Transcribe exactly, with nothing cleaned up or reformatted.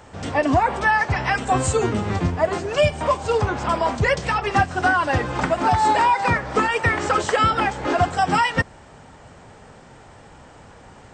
En hard werken en fatsoen. Er is niets fatsoenlijks aan wat dit kabinet gedaan heeft. Dat kan sterker, beter, socialer en dat gaan wij met...